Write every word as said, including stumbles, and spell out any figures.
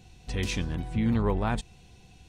and funeral apps.